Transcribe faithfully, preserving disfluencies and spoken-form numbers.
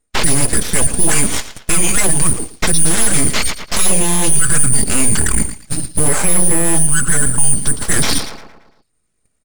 things at some point, and you know, but tonight, how long you're going to be angry, or how long you're going to be depressed.